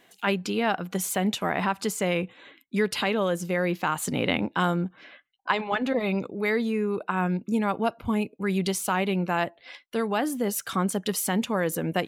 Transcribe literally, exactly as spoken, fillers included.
idea of the centaur, I have to say, your title is very fascinating. Um, I'm wondering where you, um, you know, at what point were you deciding that there was this concept of centaurism that